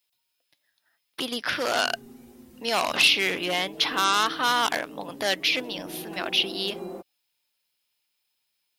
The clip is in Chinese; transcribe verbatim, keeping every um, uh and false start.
毕利克庙是原察哈尔盟的知名寺庙之一。